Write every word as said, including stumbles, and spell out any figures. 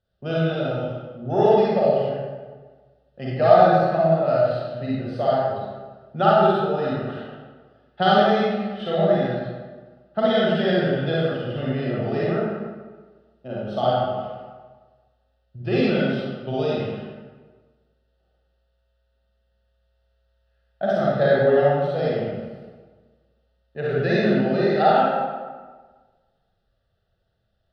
live in a worldly culture, and God is calling us to be disciples, not just believers. How many, show of hands, how many understand there's a difference between being a believer and a disciple? Demons believe. That's not a category I want to stay in. If a demon believes, I